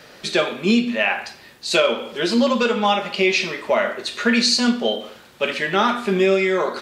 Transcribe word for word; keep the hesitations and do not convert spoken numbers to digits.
You don't need that. So there's a little bit of modification required. It's pretty simple, but if you're not familiar or